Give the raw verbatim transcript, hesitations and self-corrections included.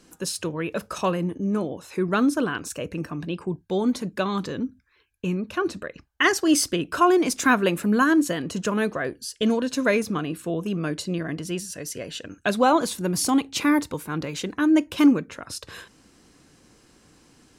the story of Colin North, who runs a landscaping company called Born to Garden in Canterbury. As we speak, Colin is travelling from Land's End to John O'Groats in order to raise money for the Motor Neurone Disease Association, as well as for the Masonic Charitable Foundation and the Kenwood Trust.